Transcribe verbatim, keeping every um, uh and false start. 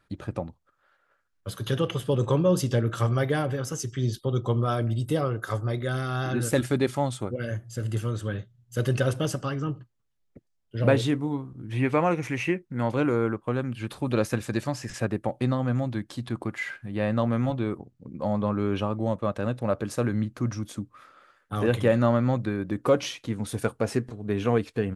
y prétendre. Parce que tu as d'autres sports de combat aussi. Tu as le Krav Maga. Enfin, ça, c'est plus des sports de combat militaire. Le Krav Maga. Le le- self-défense, ouais. Ouais, self-défense, ouais. Ça t'intéresse pas, ça, par exemple? Ce genre Bah, de... j'y ai, beau- j'y ai pas mal réfléchi, mais en vrai, le, le problème, je trouve, de la self-défense, c'est que ça dépend énormément de qui te coach. Il y a énormément de, en- dans le jargon un peu internet, on appelle ça le mytho-jutsu. Ah, ok. C'est-à-dire qu'il y a énormément de, de coachs qui vont se faire passer pour des gens expérimentés